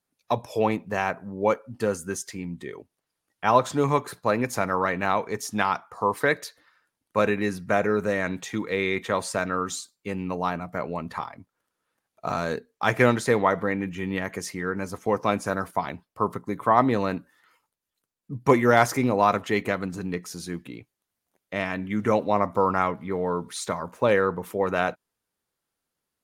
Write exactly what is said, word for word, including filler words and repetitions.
a point that what does this team do? Alex Newhook's playing at center right now. It's not perfect, but it is better than two A H L centers in the lineup at one time. Uh, I can understand why Brandon Gignac is here, and as a fourth line center, fine, perfectly cromulent, but you're asking a lot of Jake Evans and Nick Suzuki, and you don't want to burn out your star player before that.